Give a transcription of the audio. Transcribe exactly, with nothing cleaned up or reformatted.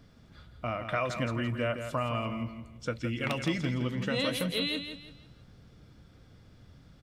Uh, Kyle's going to read that from, is that the N L T, the New Living Translation? It, it,